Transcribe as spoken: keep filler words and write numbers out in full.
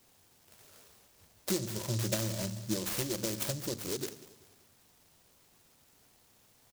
电子控制单元有时也被称作节点。